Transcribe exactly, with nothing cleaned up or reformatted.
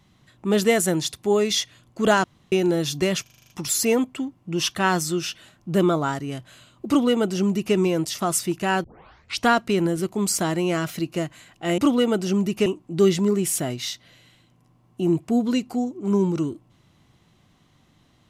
Mas dez anos depois, curava apenas dez por cento dos casos da malária. O problema dos medicamentos falsificados está apenas a começar em África. O problema dos medicamentos em dois mil e seis. In Público, número